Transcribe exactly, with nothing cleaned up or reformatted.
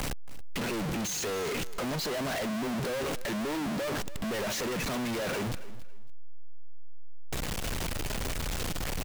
que dice, ¿cómo se llama? El Bulldog, el Bulldog de la serie Tom y Jerry.